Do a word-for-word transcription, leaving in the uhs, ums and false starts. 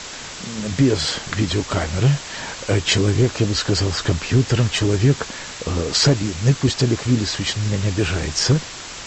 без видеокамеры, человек, я бы сказал, с компьютером, человек солидный, пусть Олег Виллисович на меня не обижается,